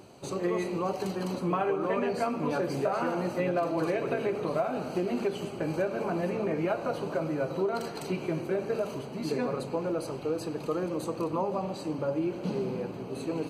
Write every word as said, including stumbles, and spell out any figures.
Nosotros eh, no atendemos María Eugenia Campos está en la boleta electoral. Tienen que suspender de manera inmediata su candidatura y que enfrente la justicia. Le corresponde a las autoridades electorales. Nosotros no vamos a invadir eh, atribuciones.